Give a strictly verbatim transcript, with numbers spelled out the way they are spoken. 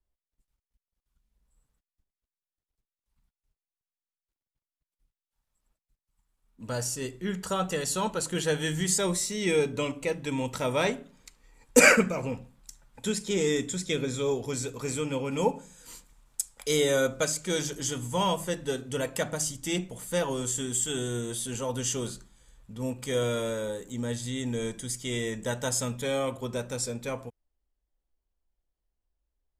Bah, c'est ultra intéressant parce que j'avais vu ça aussi euh, dans le cadre de mon travail. Pardon. Tout ce qui est, tout ce qui est réseau, réseau, réseau neuronaux. Et euh, parce que je, je vends en fait de, de la capacité pour faire euh, ce, ce, ce genre de choses. Donc, euh, imagine euh, tout ce qui est data center, gros data center pour